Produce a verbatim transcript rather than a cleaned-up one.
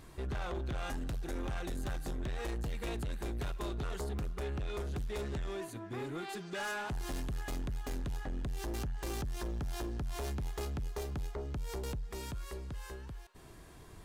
И до утра отрывались от земли. Тихо-тихо капал дождь, и мы были уже пьяны. Ой, заберу тебя.